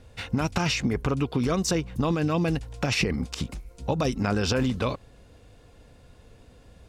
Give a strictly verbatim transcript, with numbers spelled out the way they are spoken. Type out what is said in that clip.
na taśmie produkującej nomen omen tasiemki. Obaj należeli do